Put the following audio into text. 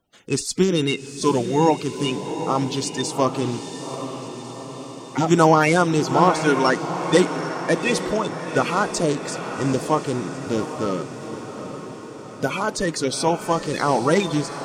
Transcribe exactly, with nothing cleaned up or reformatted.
It's spinning it so the world can think I'm just this fucking, even though I am this monster. Like, they, at this point, the hot takes and the fucking, the, the, the hot takes are so fucking outrageous